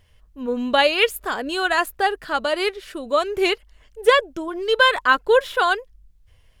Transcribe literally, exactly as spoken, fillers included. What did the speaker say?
মুম্বাইয়ের স্থানীয় রাস্তার খাবারের সুগন্ধের যা দুর্নিবার আকর্ষণ!